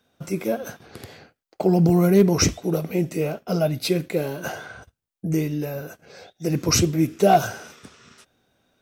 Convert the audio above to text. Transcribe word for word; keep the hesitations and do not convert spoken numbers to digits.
Collaboreremo sicuramente alla ricerca del, delle possibilità